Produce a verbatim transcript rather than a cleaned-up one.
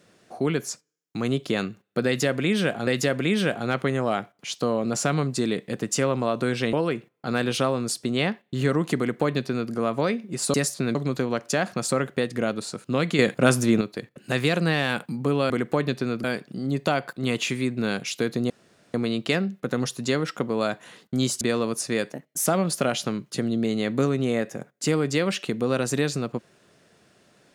Хулиц – манекен. Подойдя ближе, подойдя ближе, она поняла, что на самом деле это тело молодой женщины. Голой, она лежала на спине, ее руки были подняты над головой и, естественно, согнуты в локтях на сорок пять градусов. Ноги раздвинуты. Наверное, было, были подняты над... Не так неочевидно, что это не манекен, потому что девушка была не из белого цвета. Самым страшным, тем не менее, было не это. Тело девушки было разрезано по...